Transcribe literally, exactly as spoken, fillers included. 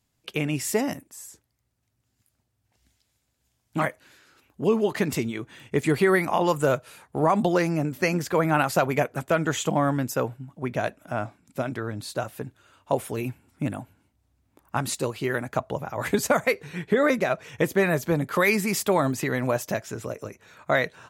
any sense. All right. We will continue. If you're hearing all of the rumbling and things going on outside, we got a thunderstorm, and so we got uh, thunder and stuff, and hopefully, you know, I'm still here in a couple of hours. All right, here we go. It's been it's been crazy storms here in West Texas lately. All right,